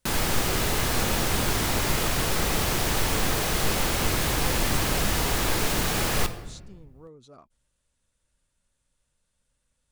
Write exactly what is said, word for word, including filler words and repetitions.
Steam rose up.